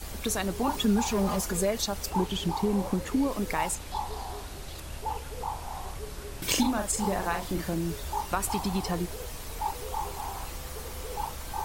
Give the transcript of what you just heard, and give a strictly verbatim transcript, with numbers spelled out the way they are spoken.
gibt es eine bunte Mischung aus gesellschaftspolitischen Themen, Kultur und Geist. Klimaziele erreichen können, was die Digitalisierung